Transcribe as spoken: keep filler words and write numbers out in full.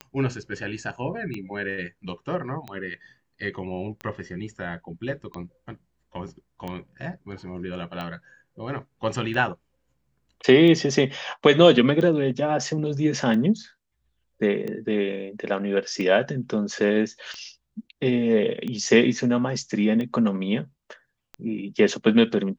uno se especializa joven y muere doctor, ¿no? Muere eh, como un profesionista completo, con, con, con eh, bueno, se me olvidó la palabra, pero bueno, consolidado. Sí, sí, sí. Pues no, yo me gradué ya hace unos diez años de, de, de la universidad, entonces eh, hice, hice una maestría en economía y, y eso pues me permitió